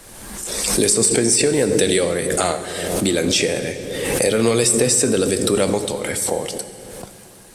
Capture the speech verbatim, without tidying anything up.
Le sospensioni anteriori a bilanciere erano le stesse della vettura a motore Ford.